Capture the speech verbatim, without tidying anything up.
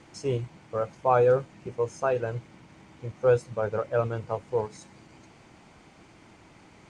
See, for a fire, he fell silent, impressed by their elemental force.